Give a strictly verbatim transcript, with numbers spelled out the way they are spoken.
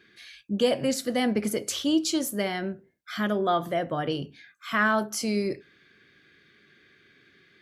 Get this for them because it teaches them how to love their body, how to